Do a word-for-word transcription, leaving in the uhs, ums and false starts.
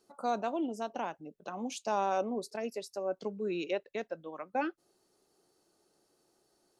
довольно затратный, потому что, ну, строительство трубы это, это дорого.